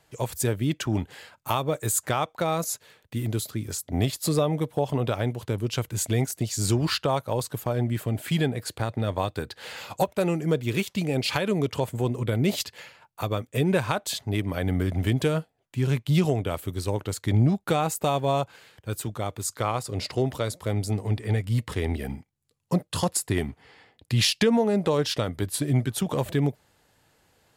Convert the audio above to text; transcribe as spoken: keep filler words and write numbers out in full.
die oft sehr wehtun. Aber es gab Gas, die Industrie ist nicht zusammengebrochen und der Einbruch der Wirtschaft ist längst nicht so stark ausgefallen, wie von vielen Experten erwartet. Ob da nun immer die richtigen Entscheidungen getroffen wurden oder nicht, aber am Ende hat, neben einem milden Winter, die Regierung dafür gesorgt, dass genug Gas da war. Dazu gab es Gas- und Strompreisbremsen und Energieprämien. Und trotzdem, die Stimmung in Deutschland in Bezug auf Demokratie